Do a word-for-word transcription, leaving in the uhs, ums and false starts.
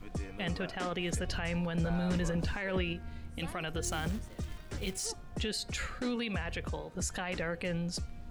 and totality is the time when the moon is entirely in front of the sun. It's just truly magical. The sky darkens,